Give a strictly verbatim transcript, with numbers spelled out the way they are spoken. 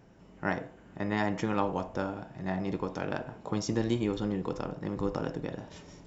right, and then I drink a lot of water and then I need to go toilet lah coincidentally he also need to go toilet then we go toilet together